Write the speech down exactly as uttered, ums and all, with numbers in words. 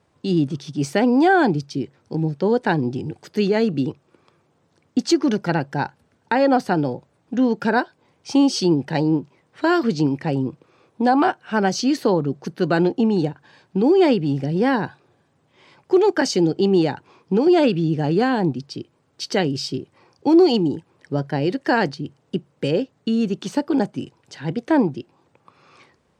いいで聞きさんにゃんりちうむとうたんりぬくとやいびんいちぐるからかあやのさのルーから心身会員ファーフ人会員生話しそうるくつばの意味やぬやいびがやこの歌詞の意味やぬやいびがやんりちちちゃいしうぬ意味わかえるかじいっぺいいいりきさくなてちゃびたんり